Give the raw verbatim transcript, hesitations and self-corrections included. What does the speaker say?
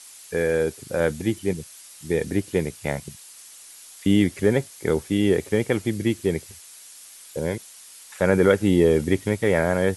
آه، تبقى بري كلينيك. بري كلينيك يعني في كلينيك وفي كلينيكال وفي بري كلينيكال. تمام. فانا دلوقتي بري كلينيكال، يعني انا